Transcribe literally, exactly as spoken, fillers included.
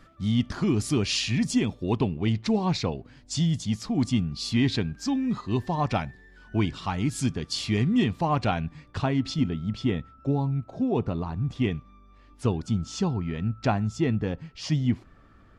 以特色实践活动为抓手，积极促进学生综合发展，为孩子的全面发展开辟了一片广阔的蓝天。走进校园，展现的是一